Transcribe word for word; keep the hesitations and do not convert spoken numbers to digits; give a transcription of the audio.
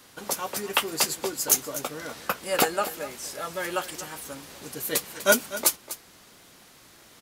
How beautiful is this woods that you've got over here? Yeah, they're lovely. I'm very lucky to have them. With the thing. Um, um,